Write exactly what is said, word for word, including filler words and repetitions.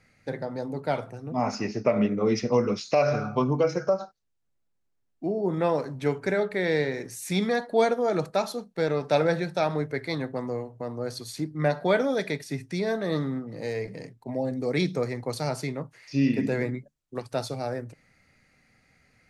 intercambiando cartas, ¿no? Ah, sí, ese también lo hice. O los tazos. ¿Vos jugaste tazos? Uh, no, yo creo que sí me acuerdo de los tazos, pero tal vez yo estaba muy pequeño cuando, cuando eso. Sí, me acuerdo de que existían en, eh, como en Doritos y en cosas así, ¿no? Que te Sí, venían los tazos adentro.